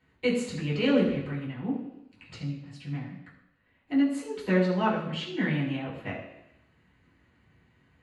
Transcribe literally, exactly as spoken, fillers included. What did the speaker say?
"It's to be a daily paper, you know," continued Mister Merrick, "and it seems there's a lot of machinery in the outfit."